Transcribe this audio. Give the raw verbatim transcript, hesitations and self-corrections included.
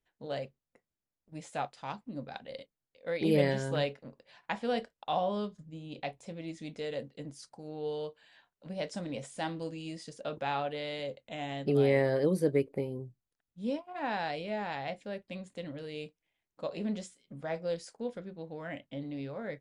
like we stop talking about it. Or even yeah. just like, I feel like all of the activities we did at, in school, we had so many assemblies just about it. And like, yeah, it was a big thing. Yeah, yeah. I feel like things didn't really go, even just regular school for people who weren't in New York.